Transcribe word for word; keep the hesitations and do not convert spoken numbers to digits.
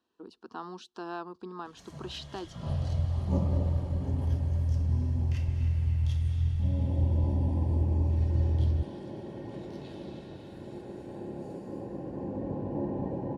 потому что мы понимаем, что просчитать...